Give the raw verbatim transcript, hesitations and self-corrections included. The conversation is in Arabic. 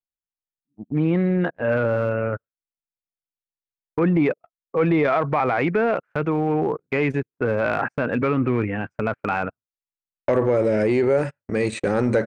مين آه قول لي قول لي أربع لعيبة خدوا جايزة آه، أحسن البالون دور، يعني أحسن لاعب في العالم. أربع لعيبة ماشي. عندك